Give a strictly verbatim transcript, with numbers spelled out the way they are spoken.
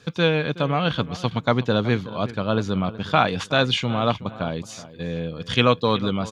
את, אה, את המערכת, בסוף מכבי תל אביב, אוהד קרא לזה מהפכה, היא עשתה איזשהו מהלך בקיץ, אה, התחילה אותו עוד למעשה